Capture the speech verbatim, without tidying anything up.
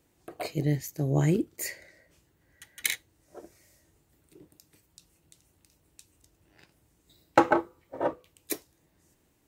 Okay, that's the white.